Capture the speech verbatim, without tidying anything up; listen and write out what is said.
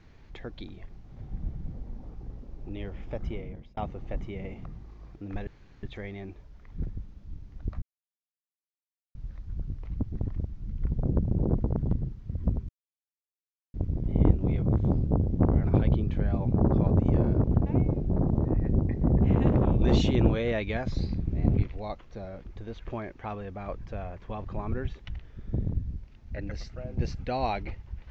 Turkey, near Fethiye or south of Fethiye in the Mediterranean. And we have we're on a hiking trail called the uh, Lishian Way, I guess. And we've walked uh, to this point probably about uh, twelve kilometers. And this this dog